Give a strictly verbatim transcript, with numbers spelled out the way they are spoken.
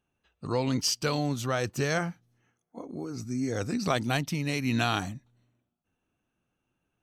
The Rolling Stones right there. What was the year? I think it's like nineteen eighty-nine.